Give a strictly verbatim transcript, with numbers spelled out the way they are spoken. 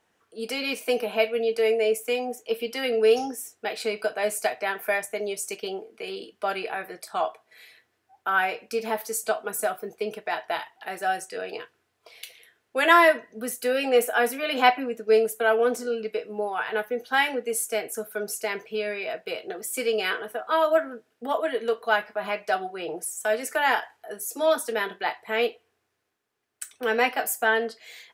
you do need to think ahead when you're doing these things. If you're doing wings, make sure you've got those stuck down first, then you're sticking the body over the top. I did have to stop myself and think about that as I was doing it. When I was doing this, I was really happy with the wings, but I wanted a little bit more. And I've been playing with this stencil from Stamperia a bit, and it was sitting out, and I thought, oh, what would, what would it look like if I had double wings? So I just got out the smallest amount of black paint, my makeup sponge,